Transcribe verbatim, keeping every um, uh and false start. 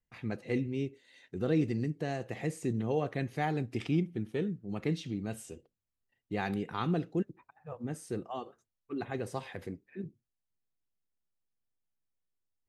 أحمد حلمي، لدرجة إن أنت تحس إن هو كان فعلا تخين في الفيلم وما كانش بيمثل. يعني عمل كل حاجة ومثل اه بس كل حاجة صح في الفيلم.